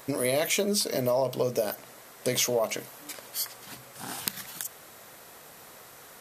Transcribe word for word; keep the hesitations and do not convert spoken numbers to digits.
reactions, and I'll upload that. Thanks for watching.